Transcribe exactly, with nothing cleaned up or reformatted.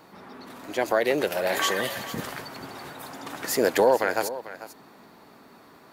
Jump right into that, actually. I seen the door open. I thought.